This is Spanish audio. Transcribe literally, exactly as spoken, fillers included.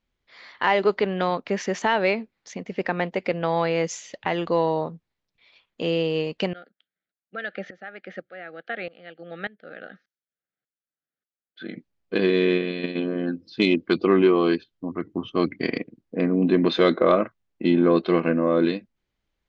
Algo que no, que se sabe científicamente que no es algo eh, que no, bueno, que se sabe que se puede agotar en, en algún momento, ¿verdad? Sí. Eh, sí, el petróleo es un recurso que en un tiempo se va a acabar y lo otro es renovable.